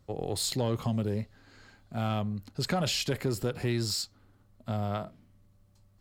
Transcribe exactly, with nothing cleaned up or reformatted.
or, or slow comedy. Um, his kind of shtick is that he's uh,